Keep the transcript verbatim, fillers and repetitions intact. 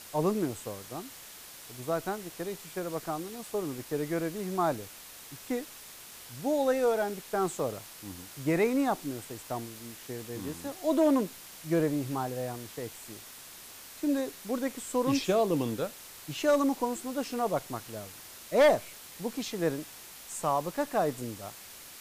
alınmıyorsa oradan, bu zaten bir kere İçişleri Bakanlığı'nın sorunu, bir kere görevi ihmali. İki, bu olayı öğrendikten sonra hı hı. gereğini yapmıyorsa İstanbul Büyükşehir Belediyesi, hı hı. o da onun görevi ihmali ve yanlışı eksiği. Şimdi buradaki sorun... İşe alımında? İşe alımı konusunda da şuna bakmak lazım. Eğer bu kişilerin sabıka kaydında